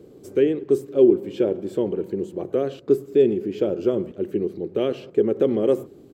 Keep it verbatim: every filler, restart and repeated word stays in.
قسطين، قسط أول في شهر ديسمبر ألفين وسبعة عشر، قسط ثاني في شهر جانفي ألفين وثمانية عشر. كما تم رصد